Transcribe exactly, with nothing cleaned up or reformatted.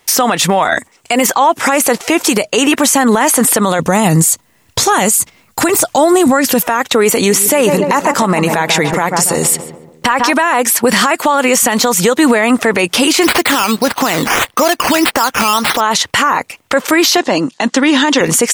so much more. And is all priced at fifty to eighty percent less than similar brands. Plus, Quince only works with factories that use safe and ethical manufacturing practices. Pack your bags with high-quality essentials you'll be wearing for vacations to come with Quince. Go to quince.com slash pack for free shipping and three hundred sixty